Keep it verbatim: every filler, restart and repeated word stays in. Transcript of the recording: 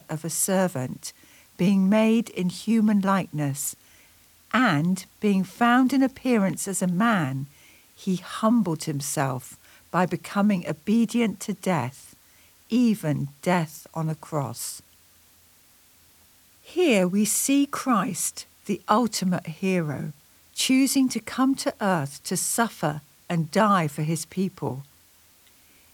of a servant, being made in human likeness, and being found in appearance as a man, he humbled himself by becoming obedient to death, even death on a cross. Here we see Christ, the ultimate hero, choosing to come to earth to suffer and die for his people.